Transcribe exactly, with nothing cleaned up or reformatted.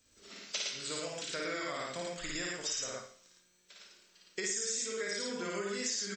Nous aurons tout à l'heure un temps de prière pour cela. Et c'est aussi l'occasion de relier ce que nous